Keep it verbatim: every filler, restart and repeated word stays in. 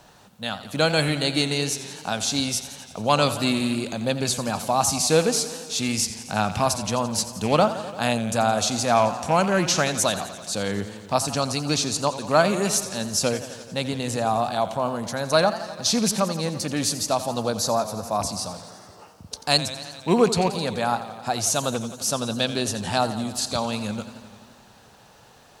Now, if you don't know who Negin is, um, she's one of the members from our Farsi service. She's uh, Pastor John's daughter, and uh, she's our primary translator. So Pastor John's English is not the greatest, and so Negin is our, our primary translator. And she was coming in to do some stuff on the website for the Farsi side. And we were talking about how some of the some of the members and how the youth's going, and